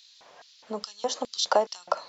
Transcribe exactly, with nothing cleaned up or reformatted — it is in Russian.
Ну, конечно, пускай так.